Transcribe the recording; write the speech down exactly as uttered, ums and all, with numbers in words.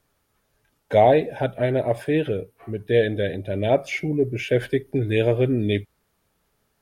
Guy hat eine Affäre mit der in der Internatsschule beschäftigten Lehrerin Neb.